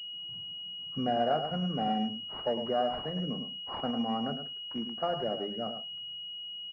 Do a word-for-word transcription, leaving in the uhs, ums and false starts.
Marathon ਮੈਨ ਫੌਜਾ ਸਿੰਘ ਨੂੰ ਸਨਮਾਨਿਤ ਕੀਤਾ ਜਾਵੇਗਾ।